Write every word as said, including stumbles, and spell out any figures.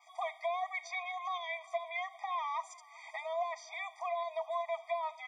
Put garbage in your mind from your past, and unless you put on the Word of God,